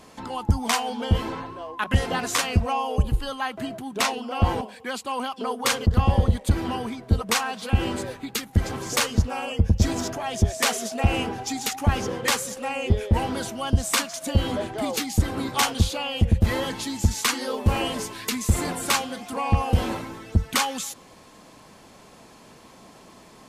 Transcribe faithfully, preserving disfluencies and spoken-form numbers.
Going through home, man. I've been down the same road. You feel like people don't know. There's no help, nowhere to go. You took more heat than LeBron James. He can fix you to say his name. Jesus Christ, that's his name. Jesus Christ, that's his name. Romans one to sixteen. P G C, we unashamed. Yeah, Jesus still reigns. He sits on the throne. Don't